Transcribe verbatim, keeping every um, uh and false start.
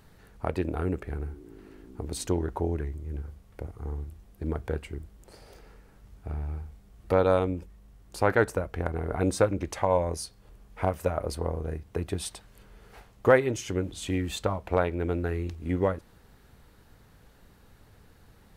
I didn't own a piano. I was still recording, you know, but um, in my bedroom. Uh, but um, so I go to that piano, and certain guitars have that as well. They they just great instruments. You start playing them, and they you write